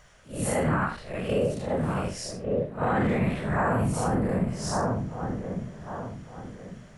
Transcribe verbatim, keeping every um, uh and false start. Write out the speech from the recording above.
He said after he gave advice, wondering how he's wondering, so wondering, how wondering.